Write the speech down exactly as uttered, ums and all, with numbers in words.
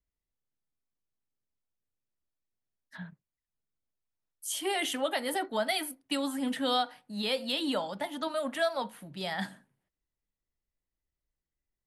确实，我感觉在国内丢自行车也也有，但是都没有这么普遍。